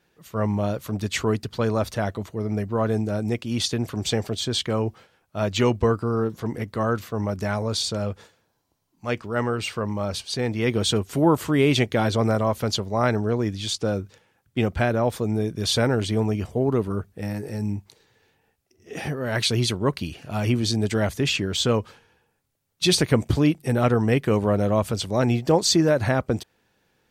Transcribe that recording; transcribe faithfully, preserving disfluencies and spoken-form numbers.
from uh, from Detroit to play left tackle for them. They brought in uh, Nick Easton from San Francisco, uh, Joe Berger from at guard from uh, Dallas, uh, Mike Remmers from uh, San Diego. So four free agent guys on that offensive line, and really just uh, you know Pat Elflein, the, the center, is the only holdover, and and actually he's a rookie. Uh, he was in the draft this year, so just a complete and utter makeover on that offensive line. You don't see that happen